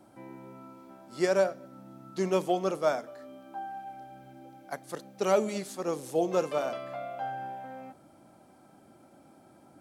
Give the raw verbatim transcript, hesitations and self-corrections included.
Here, doen 'n wonderwerk. Ek vertrou U vir 'n wonderwerk.